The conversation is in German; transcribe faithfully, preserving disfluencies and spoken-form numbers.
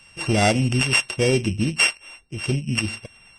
Auflagen dieses Quellgebiets befinden sich